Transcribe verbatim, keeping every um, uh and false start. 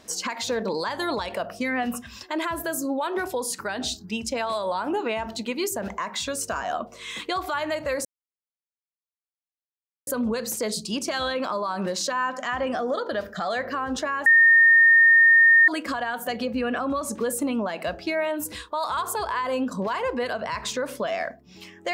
textured leather-like appearance and has this wonderful scrunched detail along the vamp to give you some extra style. You'll find that there's some whip stitch detailing along the shaft, adding a little bit of color contrast. Cutouts that give you an almost glistening-like appearance, while also adding quite a bit of extra flair. There